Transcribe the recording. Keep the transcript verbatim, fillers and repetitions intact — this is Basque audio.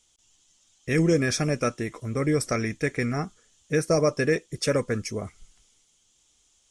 Euren esanetatik ondoriozta litekeena ez da batere itxaropentsua.